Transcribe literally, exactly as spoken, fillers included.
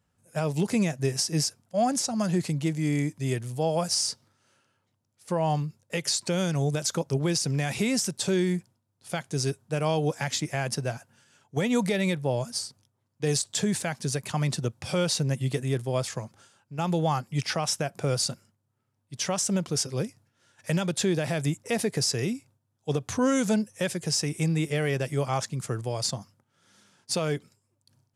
of looking at this is find someone who can give you the advice from external that's got the wisdom. Now, here's the two factors that, that I will actually add to that. When you're getting advice, there's two factors that come into the person that you get the advice from. Number one, you trust that person. You trust them implicitly. And number two, they have the efficacy or the proven efficacy in the area that you're asking for advice on. So